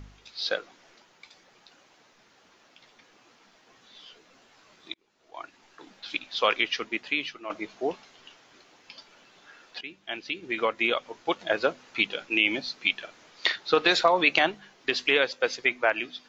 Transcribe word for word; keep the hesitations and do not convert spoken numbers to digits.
cell zero, one, two, three. Sorry, it should be three, it should not be four. three, and see, we got the output as a Peter. Name is Peter. So this is how we can display a specific values